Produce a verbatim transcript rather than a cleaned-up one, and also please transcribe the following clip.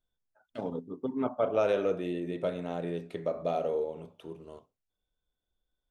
Oh, torna a parlare allora dei, dei paninari del kebabaro notturno.